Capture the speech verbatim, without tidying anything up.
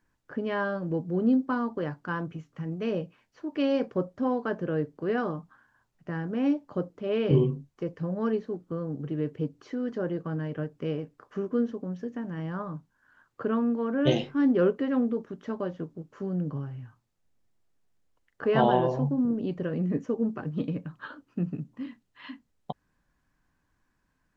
그냥 뭐 모닝빵하고 약간 비슷한데 속에 버터가 들어있고요. 그다음에 겉에 음, 이제 덩어리 소금, 우리 왜 배추 절이거나 이럴 때 굵은 소금 쓰잖아요. 그런 거를 네. 한 열 개 정도 붙여가지고 구운 거예요. 그야말로 어, 소금이 들어있는 소금빵이에요.